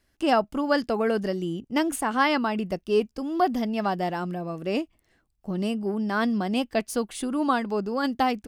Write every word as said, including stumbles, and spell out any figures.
ಗೆ ಅಪ್ರೂವಲ್ ತಗೊಳೋದ್ರಲ್ಲಿ ನಂಗ್ ಸಹಾಯ ಮಾಡಿದ್ದಕ್ಕೆ ತುಂಬಾ ಧನ್ಯವಾದ ರಾಮರಾವ್ ಅವ್ರೇ. ಕೊನೆಗೂ ನಾನ್ ಮನೆ ಕಟ್ಸೋಕ್ ಶುರು ಮಾಡ್ಬೋದು ಅಂತಾಯ್ತು.